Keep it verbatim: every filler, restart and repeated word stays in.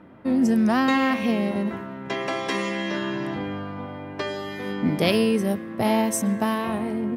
In my head, days are passing by.